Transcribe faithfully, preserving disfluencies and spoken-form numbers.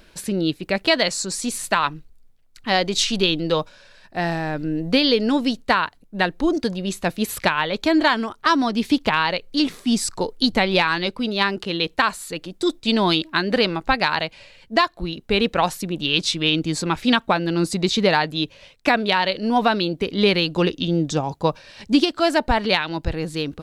Significa che adesso si sta eh, decidendo eh, delle novità dal punto di vista fiscale che andranno a modificare il fisco italiano e quindi anche le tasse che tutti noi andremo a pagare da qui per i prossimi dieci venti, insomma fino a quando non si deciderà di cambiare nuovamente le regole in gioco. Di che cosa parliamo, per esempio?